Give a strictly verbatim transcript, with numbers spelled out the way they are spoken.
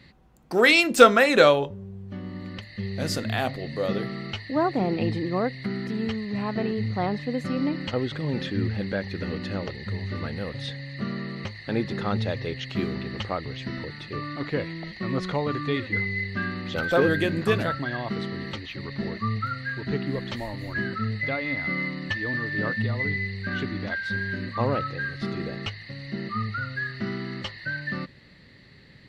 Green tomato? That's an apple, brother. Well then, Agent York, do you have any plans for this evening? I was going to head back to the hotel and go over my notes. I need to contact H Q and give a progress report, too. Okay, and let's call it a day here. Sounds Thought good. we were getting dinner. Contact my office when you finish your report. We'll pick you up tomorrow morning. Diane, the owner of the art gallery, should be back soon. All right, then. Let's do that.